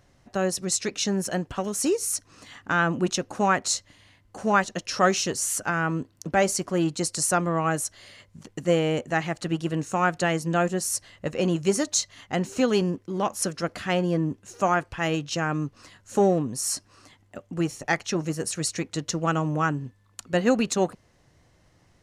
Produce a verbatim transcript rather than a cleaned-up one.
those restrictions and policies, um, which are quite quite atrocious. Um, basically, just to summarise, they they have to be given five days' notice of any visit and fill in lots of draconian five-page um, forms with actual visits restricted to one-on-one. But he'll be talking